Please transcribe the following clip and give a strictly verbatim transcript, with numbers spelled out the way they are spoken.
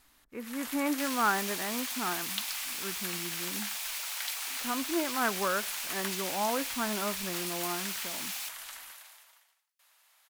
If you change your mind at any time, returned Eugene, come to me at my works, and you'll always find an opening in the lime kiln.